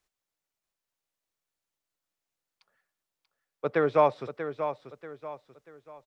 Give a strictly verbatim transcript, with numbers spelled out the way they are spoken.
But there is also, but there is also, but there is also, but there is also.